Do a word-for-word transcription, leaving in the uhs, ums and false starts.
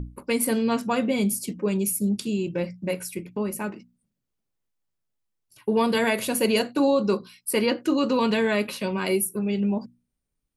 Fico pensando nas boy bands, tipo N Sync e Back- Backstreet Boys, sabe? O One Direction seria tudo, seria tudo One Direction, mas o menino morreu.